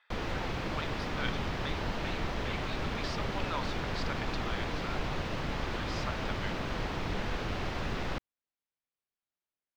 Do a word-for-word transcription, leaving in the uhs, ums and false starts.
Wait, no, maybe, maybe, maybe there'll be someone else who can step into those, uh, those Santa moon.